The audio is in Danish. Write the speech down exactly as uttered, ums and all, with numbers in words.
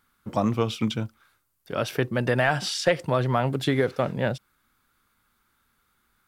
brænde for, synes jeg. Det er også fedt, men den er sagt mig også i mange butikker efterhånden, ja.